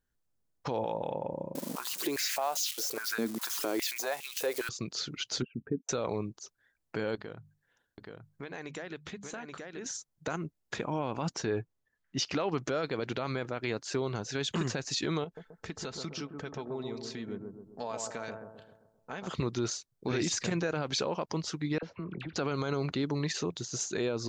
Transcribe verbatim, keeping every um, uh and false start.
Boah, Lieblingsfastfood ist eine sehr gute Frage. Ich bin sehr hin und her gerissen zw- zwischen Pizza und Burger. Burger. Wenn eine geile Pizza eine geile ist, dann, Pi- oh, warte. Ich glaube Burger, weil du da mehr Variation hast. Ich weiß, Pizza heißt nicht immer Pizza, Sucuk, Pepperoni und Zwiebeln. Oh, ist geil. Einfach nur das. Oder Richtig geil. Iskender habe ich auch ab und zu gegessen. Gibt's aber in meiner Umgebung nicht so. Das ist eher so